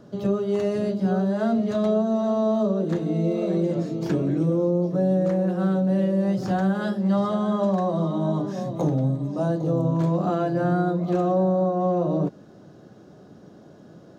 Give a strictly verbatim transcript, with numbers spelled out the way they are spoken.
Alam yo